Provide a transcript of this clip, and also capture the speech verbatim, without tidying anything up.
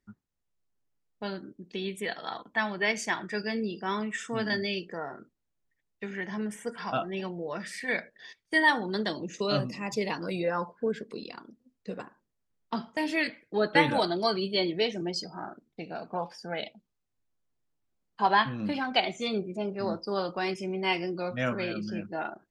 我理解了，但我在想，这跟你刚刚说的嗯那个，就是他们思考的啊那个模式，现在我们等于说的，它嗯，这两个语料库是不一样的，对吧？哦，但是我但是我对的，能够理解你为什么喜欢这个 Grok three。好吧，非嗯常感谢你今天给我嗯，做的关于 Gemini 跟 Grok 没有没有 three 没有，这个